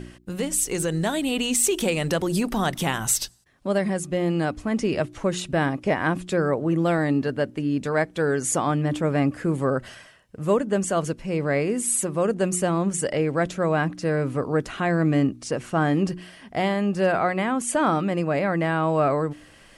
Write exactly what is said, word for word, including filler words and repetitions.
This is a nine eighty C K N W podcast. Well, there has been uh, plenty of pushback after we learned that the directors on Metro Vancouver voted themselves a pay raise, voted themselves a retroactive retirement fund, and uh, are now some, anyway, are now uh, or